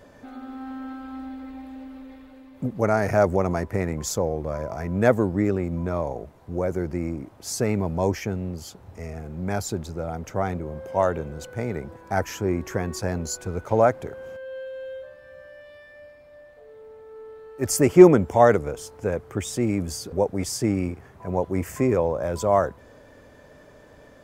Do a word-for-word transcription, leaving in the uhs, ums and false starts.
When I have one of my paintings sold, I, I never really know whether the same emotions and message that I'm trying to impart in this painting actually transcends to the collector. It's the human part of us that perceives what we see and what we feel as art.